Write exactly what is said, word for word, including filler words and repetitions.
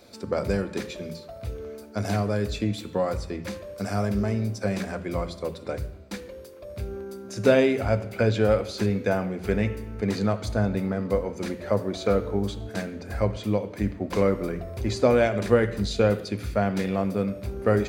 It's about their addictions and how they achieve sobriety and how they maintain a happy lifestyle today. Today, I have the pleasure of sitting down with Vinny. Vinny's an upstanding member of the recovery circles and helps a lot of people globally. He started out in a very conservative family in London, very